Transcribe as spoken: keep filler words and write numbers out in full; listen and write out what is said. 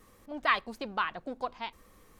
มึงจ่ายกูสิบบาทเดี๋ยวกูกดแฮะ